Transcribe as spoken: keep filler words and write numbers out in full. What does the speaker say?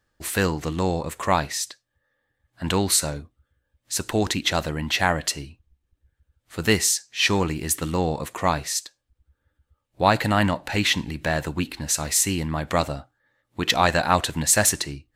fulfill the law of Christ, and also support each other in charity. For this surely is the law of Christ. Why can I not patiently bear the weakness I see in my brother, which either out of necessity